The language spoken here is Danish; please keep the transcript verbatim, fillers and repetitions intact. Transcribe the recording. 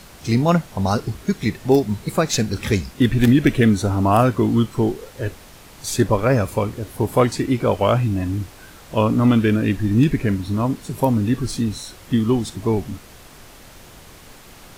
Glimrende og meget uhyggeligt våben i for eksempel krig. Epidemibekæmpelse har meget gået ud på at separere folk, at få folk til ikke at røre hinanden. Og når man vender epidemibekæmpelsen om, så får man lige præcis biologiske våben.